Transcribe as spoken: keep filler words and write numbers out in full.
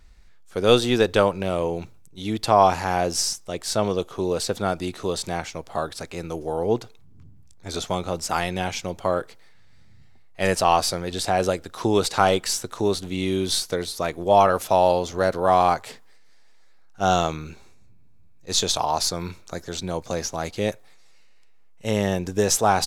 For those of you that don't know, Utah has like some of the coolest, if not the coolest national parks like in the world. There's this one called Zion National Park, and it's awesome. It just has like the coolest hikes, the coolest views. There's like waterfalls, red rock. Um, it's just awesome. Like there's no place like it. And this last